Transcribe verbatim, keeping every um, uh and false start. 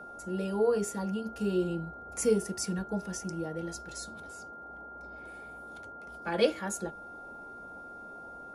Leo es alguien que se decepciona con facilidad de las personas. Parejas, la